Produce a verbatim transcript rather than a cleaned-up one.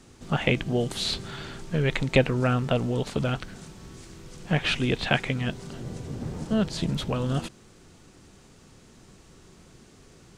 I hate wolves. Maybe I can get around that wolf without actually attacking it. That seems well enough.